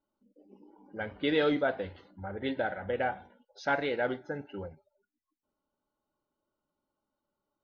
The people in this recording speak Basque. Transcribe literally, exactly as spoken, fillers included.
Lankide ohi batek, madrildarra bera, sarri erabiltzen zuen.